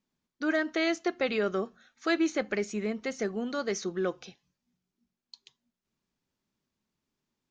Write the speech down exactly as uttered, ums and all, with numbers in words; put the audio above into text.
Durante este período fue vicepresidente segundo de su bloque.